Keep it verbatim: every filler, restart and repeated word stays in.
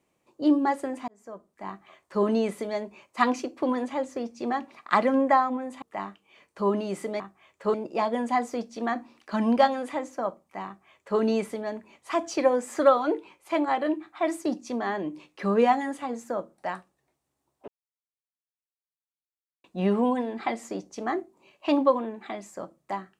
입맛은 살 수 없다. 돈이 있으면 장식품은 살 수 있지만 아름다움은 살다. 돈이 있으면 돈, 약은 살 수 있지만 건강은 살 수 없다. 돈이 있으면 사치스러운 생활은 할 수 있지만 교양은 살 수 없다. 유흥은 할 수 있지만 행복은 할 수 없다.